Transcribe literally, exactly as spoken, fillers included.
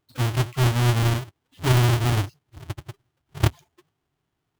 started programming small events.